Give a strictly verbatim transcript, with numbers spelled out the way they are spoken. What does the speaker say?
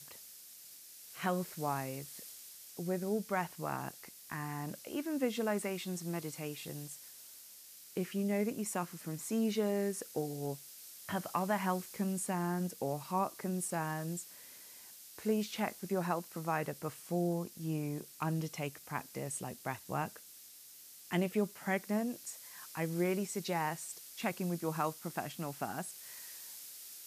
health-wise, with all breath work and even visualizations and meditations, if you know that you suffer from seizures or have other health concerns or heart concerns, please check with your health provider before you undertake a practice like breath work. And if you're pregnant, I really suggest checking with your health professional first.